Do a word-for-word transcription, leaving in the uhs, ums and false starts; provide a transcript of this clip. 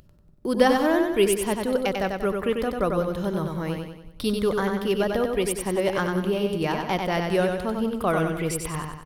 উদাহৰণ পৃষ্ঠাটো এটা প্ৰকৃত প্ৰবন্ধ নহয়, কিন্তু আন কেইবাটাও পৃষ্ঠালৈ আঙুলিয়াই দিয়া এটা দ্ব্যৰ্থহীন কৰণ পৃষ্ঠা।